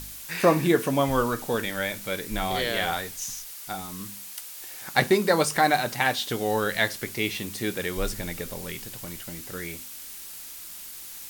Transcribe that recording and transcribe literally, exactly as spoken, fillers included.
from here, from when we're recording, right? But no, yeah, yeah it's. Um, I think that was kind of attached to our expectation too that it was gonna get delayed to twenty twenty-three.